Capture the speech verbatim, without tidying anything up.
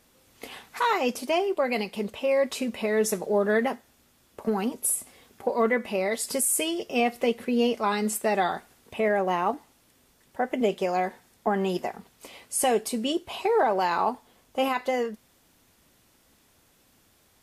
Hi, today we're going to compare two pairs of ordered points, ordered pairs, to see if they create lines that are parallel, perpendicular, or neither. So to be parallel, they have to